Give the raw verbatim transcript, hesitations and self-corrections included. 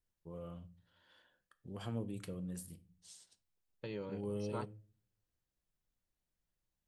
و... وحمو بيكا والناس دي. ايوه ايوه، سمعت.